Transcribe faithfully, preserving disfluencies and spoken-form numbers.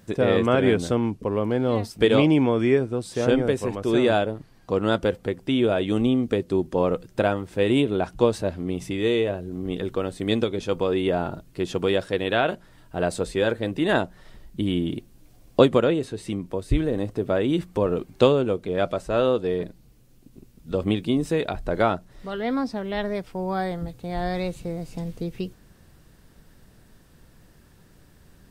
Está, Mario, son por lo menos Pero mínimo diez, doce años. Yo empecé a estudiar con una perspectiva y un ímpetu por transferir las cosas, mis ideas, mi, el conocimiento que yo podía que yo podía generar a la sociedad argentina, y hoy por hoy eso es imposible en este país por todo lo que ha pasado de dos mil quince hasta acá. Volvemos a hablar de fuga de investigadores y de científicos.